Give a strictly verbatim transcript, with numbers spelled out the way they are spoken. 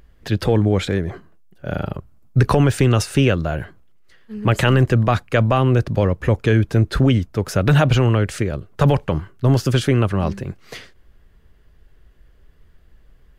till tolv år säger vi. Uh, det kommer finnas fel där. Mm. Man kan inte backa bandet bara och plocka ut en tweet och säga den här personen har gjort fel. Ta bort dem. De måste försvinna från allting.